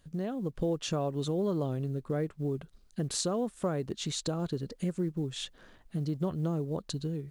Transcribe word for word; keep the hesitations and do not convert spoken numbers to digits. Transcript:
But now the poor child was all alone in the great wood, and so afraid that she started at every bush, and did not know what to do.